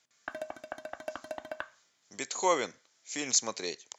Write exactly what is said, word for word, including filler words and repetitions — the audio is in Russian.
бетховен фильм смотреть